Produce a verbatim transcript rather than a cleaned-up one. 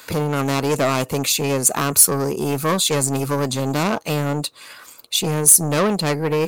opinion on that either. I think she is absolutely evil. She has an evil agenda, and she has no integrity.